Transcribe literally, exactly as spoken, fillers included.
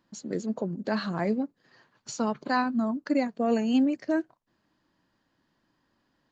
mesmo com muita raiva, só para não criar polêmica